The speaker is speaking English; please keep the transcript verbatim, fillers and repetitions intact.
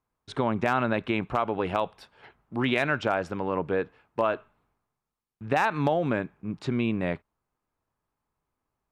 going down in that game probably helped re-energize them a little bit. But that moment, to me, Nick,